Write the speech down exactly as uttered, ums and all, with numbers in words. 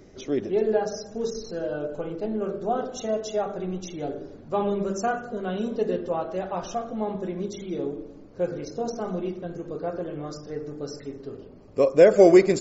El le-a spus corintenilor doar ceea ce a primit și el. V-am învățat înainte de toate, așa cum am primit și eu, că Hristos a murit pentru păcatele noastre după Scripturi. Therefore we can